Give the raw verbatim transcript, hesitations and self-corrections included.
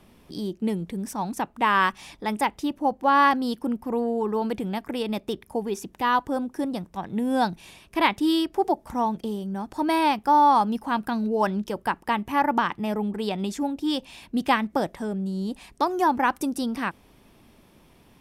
อีก หนึ่งถึงสอง สัปดาห์หลังจากที่พบว่ามีคุณครูรวมไปถึงนักเรียนเนี่ยติดโควิด สิบเก้า เพิ่มขึ้นอย่างต่อเนื่องขณะที่ผู้ปกครองเองเนาะพ่อแม่ก็มีความกังวลเกี่ยวกับการแพร่ระบาดในโรงเรียนในช่วงที่มีการเปิดเทอมนี้ต้องยอมรับจริงๆค่ะ